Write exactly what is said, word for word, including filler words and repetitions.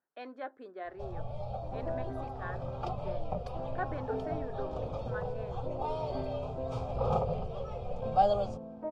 En japinje ariyo, en Mexican gi Kenya. Ka bende oseyudo mich mang'eny. By the way,